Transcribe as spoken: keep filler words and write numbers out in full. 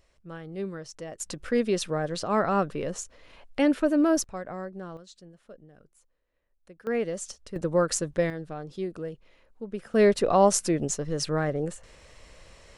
My numerous debts to previous writers are obvious, and for the most part are acknowledged in the footnotes. The greatest, to the works of Baron von Hughley, will be clear to all students of his writings.